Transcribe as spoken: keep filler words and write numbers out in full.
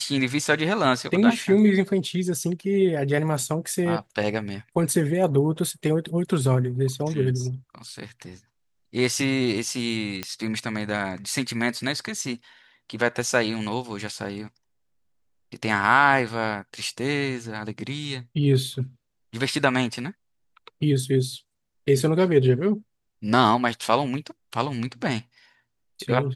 Sim, ele vi só de relance, eu vou Tem dar uma uns chance. filmes infantis, assim, que é de animação que você, Ah, pega mesmo. quando você vê adulto, você tem oito, oito olhos. Esse é um Sim, deles, né? com certeza. E esse, esses filmes também da, de sentimentos, né? Esqueci. Que vai até sair um novo, ou já saiu. Que tem a raiva, tristeza, alegria. Isso, Divertidamente, né? isso, isso. Esse eu nunca vi, já viu? Não, mas falam muito, falam muito bem. Eu, Sim.